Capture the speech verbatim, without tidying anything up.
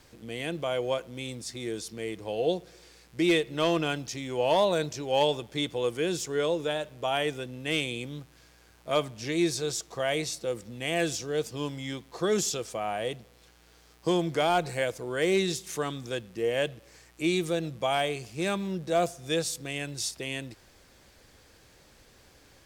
man by what means he is made whole. Be it known unto you all and to all the people of Israel that by the name of Jesus Christ of Nazareth, whom you crucified, whom God hath raised from the dead, even by him doth this man stand.